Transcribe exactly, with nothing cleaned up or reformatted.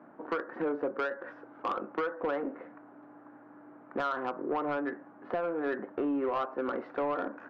bricks, here's the bricks on Bricklink. Now I have one hundred, seven hundred eighty lots in my store.